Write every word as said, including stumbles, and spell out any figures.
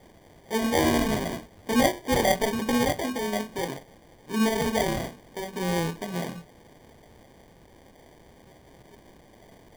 Una escuela, pero mi primera pensé en una escuela. Y no era